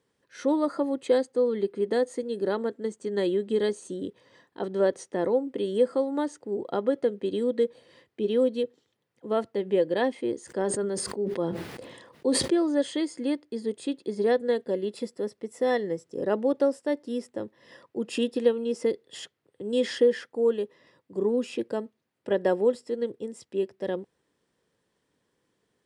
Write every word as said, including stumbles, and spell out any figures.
Шолохов участвовал в ликвидации неграмотности на юге России, а в двадцать втором приехал в Москву. Об этом периоде, периоде в автобиографии сказано скупо. Успел за шесть лет изучить изрядное количество специальностей. Работал статистом, учителем в низшей школе, грузчиком, продовольственным инспектором.